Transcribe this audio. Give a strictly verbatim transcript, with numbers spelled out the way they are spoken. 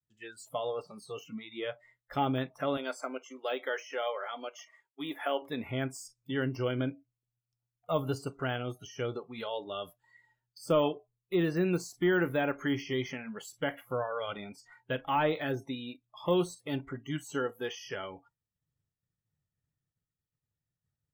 messages, follow us on social media, comment telling us how much you like our show or how much we've helped enhance your enjoyment of The Sopranos, the show that we all love. So it is in the spirit of that appreciation and respect for our audience that I, as the host and producer of this show,